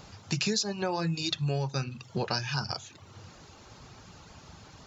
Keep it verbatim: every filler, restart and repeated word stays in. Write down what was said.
because I know I need more than what I have.